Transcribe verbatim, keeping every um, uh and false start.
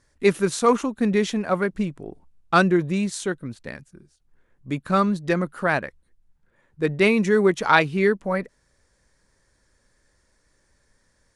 If the social condition of a people, under these circumstances, becomes democratic, the danger which I here point